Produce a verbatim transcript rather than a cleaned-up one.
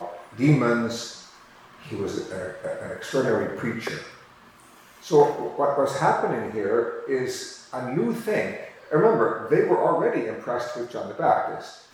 demons. He was a, a, an extraordinary preacher. So what was happening here is a new thing. Remember, they were already impressed with John the Baptist.